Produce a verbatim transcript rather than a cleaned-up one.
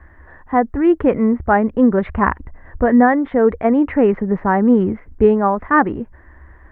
had three kittens by an English cat, but none showed any trace of the Siamese, being all tabby.